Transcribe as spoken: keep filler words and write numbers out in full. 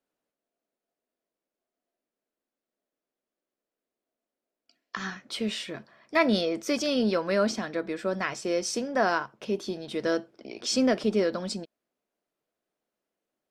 啊，确实。那你最近有没有想着，比如说哪些新的 K T，你觉得呃新的 K T 的东西你